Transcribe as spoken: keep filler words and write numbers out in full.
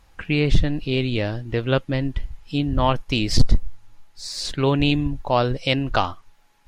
Recreation area development in northeast Slonim called Enka.